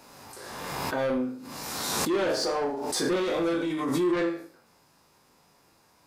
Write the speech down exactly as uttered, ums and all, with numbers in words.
Um, yeah, so today I'm going to be reviewing